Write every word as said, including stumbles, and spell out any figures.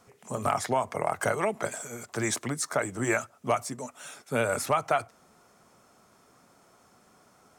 naslova prvaka Evrope. Tri splitska i dvije, dva Cibona. Sva ta